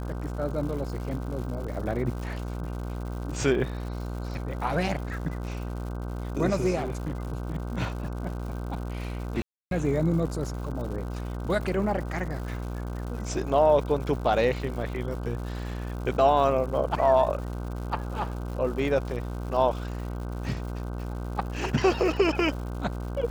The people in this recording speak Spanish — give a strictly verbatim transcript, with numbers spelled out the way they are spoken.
Aquí estás dando los ejemplos, ¿no? De hablar y gritar. Sí. De, a ver. Buenos sí, días. Sí. Y llegando un Oxxo así como de, voy a querer una recarga. Sí, no, con tu pareja, imagínate. No, no, no, no. Olvídate. No.